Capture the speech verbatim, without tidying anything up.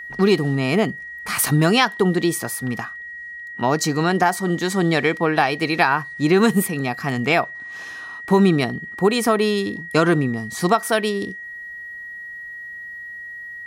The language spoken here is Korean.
우리 동네에는 다섯 명의 악동들이 있었습니다. 뭐 지금은 다 손주 손녀를 볼 나이들이라 이름은 생략하는데요. 봄이면 보리서리, 여름이면 수박서리.